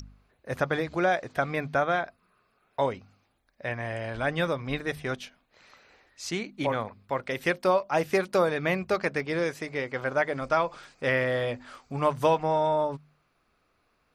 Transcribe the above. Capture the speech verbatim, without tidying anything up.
Esta película está ambientada hoy, en el año dos mil dieciocho. Sí y Por, no. Porque hay ciertos hay ciertos elementos que te quiero decir que, que es verdad que he notado eh, unos domos